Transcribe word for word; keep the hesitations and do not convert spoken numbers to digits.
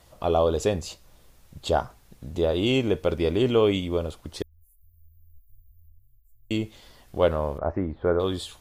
a la adolescencia. Ya, de ahí le perdí el hilo y bueno, escuché y bueno, así, Sweat Lodge